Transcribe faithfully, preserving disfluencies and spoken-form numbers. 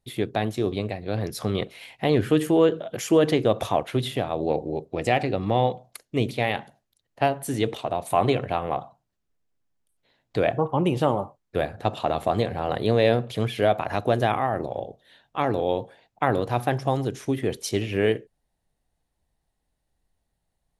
去搬救兵，感觉很聪明。哎，你说说说这个跑出去啊，我我我家这个猫那天呀，它自己跑到房顶上了。对。到房顶上了。对，它跑到房顶上了，因为平时啊把它关在二楼，二楼二楼它翻窗子出去，其实